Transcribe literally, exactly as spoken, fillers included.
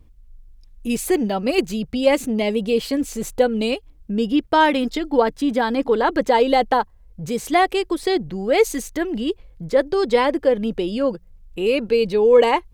इस नमें GPS navigation system ने मिगी प्हाड़ें च गोआची जाने कोला बचाई लैता जिसलै के कुसै दुए सिस्टम गी जद्दोजैह्द करनी पेई होग। एह् बेजोड़ ऐ!